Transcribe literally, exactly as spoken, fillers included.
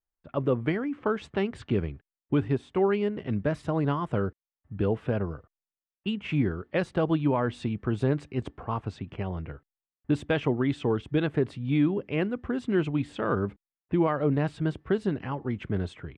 of the very first Thanksgiving with historian and best-selling author Bill Federer. Each year, S W R C presents its Prophecy Calendar. This special resource benefits you and the prisoners we serve through our Onesimus Prison Outreach Ministry.